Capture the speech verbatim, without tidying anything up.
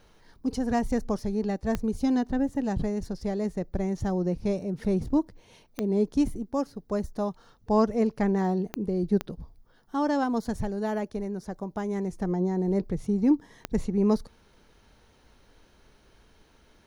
Muchas gracias por seguir la transmisión a través de las redes sociales de Prensa U D G en Facebook, en X y por supuesto por el canal de YouTube. Ahora vamos a saludar a quienes nos acompañan esta mañana en el Presidium. Recibimos